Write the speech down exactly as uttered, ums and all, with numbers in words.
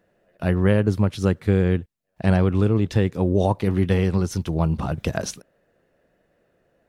I read as much as I could, and I would literally take a walk every day and listen to one podcast.